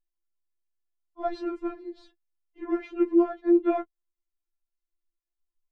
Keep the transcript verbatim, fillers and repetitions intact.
Isophagus, junction of large and duct.